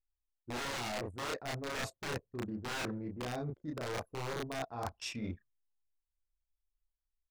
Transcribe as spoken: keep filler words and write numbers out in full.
Le larve hanno l'aspetto di vermi bianchi dalla forma a C.